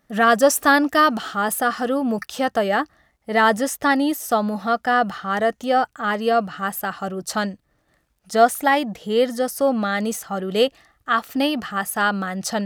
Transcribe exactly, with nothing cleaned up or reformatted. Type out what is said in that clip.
राजस्थानका भाषाहरू मुख्यतया राजस्थानी समूहका भारतीय आर्य भाषाहरू छन्, जसलाई धेरजसो मानिसहरूले आफ्नै भाषा मान्छन्।